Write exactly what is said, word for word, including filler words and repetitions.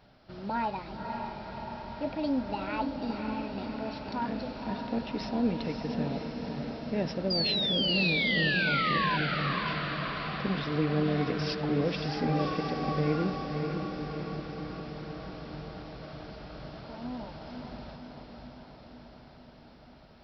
My life. You're putting that in your neighbor's pocket? I thought you saw me take this out. Yes, otherwise she couldn't be in the, in the pocket in the pouch. Couldn't just leave her in there to get squished as soon as I picked up the baby.